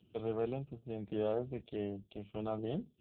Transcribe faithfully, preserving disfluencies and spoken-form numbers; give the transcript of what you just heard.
que revelen tus identidades de que, que suena bien.